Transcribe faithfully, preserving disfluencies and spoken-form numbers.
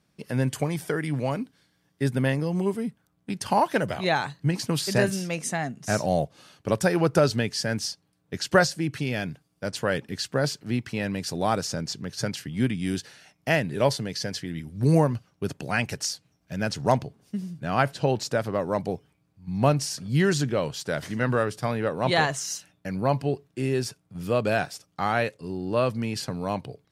and then twenty thirty-one is the Mango movie? What are you talking about? Yeah. It makes no sense. It doesn't make sense. At all. But I'll tell you what does make sense. ExpressVPN. That's right. ExpressVPN makes a lot of sense. It makes sense for you to use. And it also makes sense for you to be warm with blankets. And that's Rumple. Now, I've told Steph about Rumple months, years ago, Steph. You remember I was telling you about Rumple? Yes. And Rumple is the best. I love me some Rumple.